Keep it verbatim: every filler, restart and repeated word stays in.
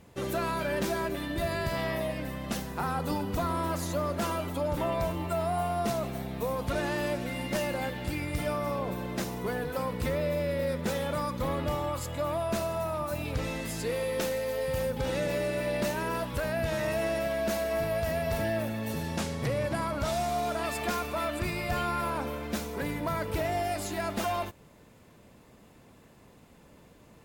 Portare gli anni miei ad un passo dal tuo mondo, potrei vivere anch'io quello che però conosco insieme a te. Ed allora scappa via prima che sia troppo.